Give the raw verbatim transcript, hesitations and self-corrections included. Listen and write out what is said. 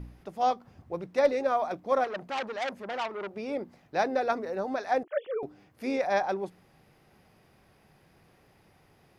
اتفاق، وبالتالي هنا الكرة لم تعد الآن في ملعب الأوروبيين، لأن هم الآن في الوصول